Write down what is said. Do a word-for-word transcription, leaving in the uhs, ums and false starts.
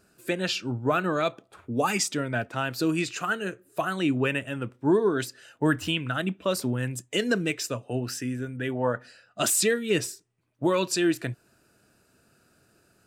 finished runner-up twice during that time. So he's trying to finally win it. And the Brewers were a team ninety plus wins in the mix the whole season. They were a serious World Series contender.